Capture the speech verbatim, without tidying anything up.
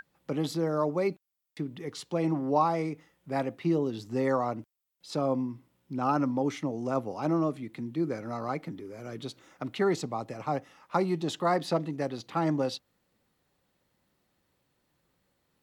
But is there a way to explain why that appeal is there on some non-emotional level? I don't know if you can do that or not, or I can do that. I just, I'm curious about that, how how you describe something that is timeless.